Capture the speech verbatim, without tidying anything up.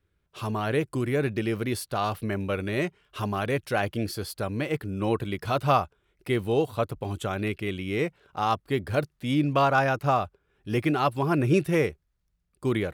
ہمارے courier delivery staff member نے ہمارے ٹریکنگ سسٹم میں ایک نوٹ لکھا تھا کہ وہ خط پہنچانے کے لیے آپ کے گھر تین بار آیا تھا لیکن آپ وہاں نہیں تھے۔ (کورئیر)